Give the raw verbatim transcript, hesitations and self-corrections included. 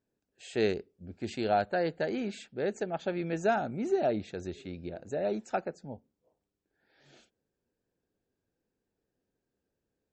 שכשהיא ראתה את האיש, בעצם עכשיו היא מזהה, מי זה האיש הזה שהגיע? זה היה יצחק עצמו.